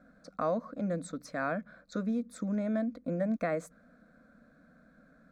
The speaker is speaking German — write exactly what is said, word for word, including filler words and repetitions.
auch in den Sozial- sowie zunehmend in den Geist